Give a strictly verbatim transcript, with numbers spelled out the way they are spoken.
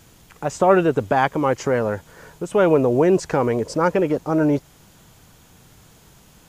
I started at the back of my trailer. This way when the wind's coming, it's not going to get underneath